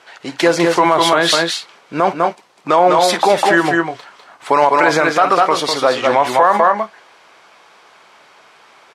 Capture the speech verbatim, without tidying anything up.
e que as informações, informações não, não, não, não se, se confirmam. confirmam. Foram, Foram apresentadas para a sociedade de uma, de uma forma, forma